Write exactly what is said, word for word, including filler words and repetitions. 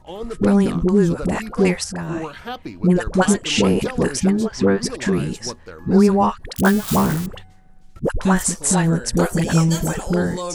On the brilliant blue of that clear sky, in the pleasant shade of those endless rows of trees, we walked unharmed. The placid silence broken only by birds.